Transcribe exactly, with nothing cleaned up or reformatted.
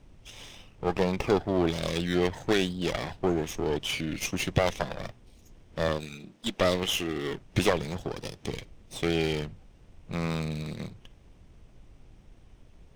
我跟客户来约会议啊，或者说去出去拜访啊，嗯，一般是比较灵活的，对，所以，嗯。